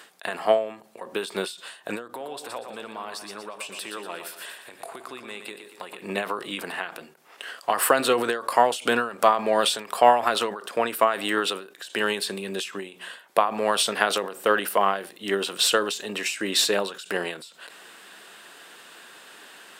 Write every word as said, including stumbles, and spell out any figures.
and home or business, and their goal is to help minimize the interruption to your life and quickly make it like it never even happened. Our friends over there, Carl Spinner and Bob Morrison. Carl has over twenty-five years of experience in the industry. Bob Morrison has over thirty-five years of service industry sales experience.